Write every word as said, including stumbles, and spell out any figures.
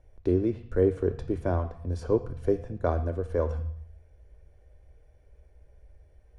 Daily he prayed for it to be found, and his hope and faith in God never failed him.